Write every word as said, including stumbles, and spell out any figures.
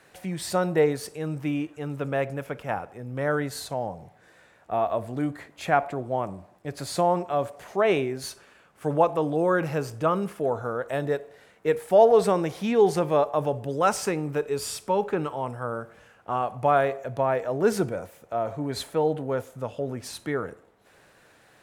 few Sundays in the in the Magnificat, in Mary's song uh, of Luke chapter one. It's a song of praise for what the Lord has done for her, and it it follows on the heels of a of a blessing that is spoken on her uh, by by Elizabeth, uh, who is filled with the Holy Spirit.